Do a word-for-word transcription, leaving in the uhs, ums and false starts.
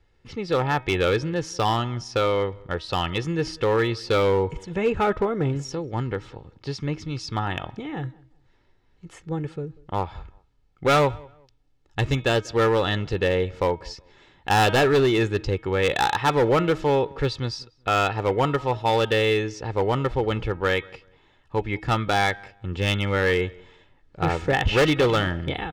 Makes me so happy though. Isn't this song so... Or song. Isn't this story so... It's very heartwarming. It's so wonderful. It just makes me smile. Yeah. It's wonderful. Oh. Well, I think that's where we'll end today, folks. Uh, that really is the takeaway. Uh, have a wonderful Christmas. Uh, have a wonderful holidays. Have a wonderful winter break. Hope you come back in January. Uh, Refreshed. Ready to learn. Yeah.